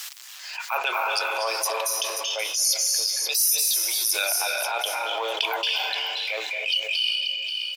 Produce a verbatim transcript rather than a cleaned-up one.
Adam was anointed to the place because Miss Teresa and Adam weren't actually engaged.